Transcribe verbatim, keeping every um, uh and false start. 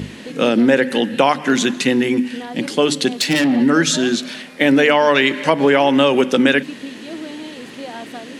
uh, medical doctors attending and close to ten nurses, and they already probably all know what the medical